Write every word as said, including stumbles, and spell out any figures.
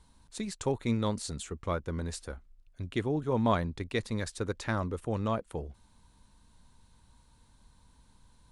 "Cease talking nonsense," replied the minister, "and give all your mind to getting us to the town before nightfall."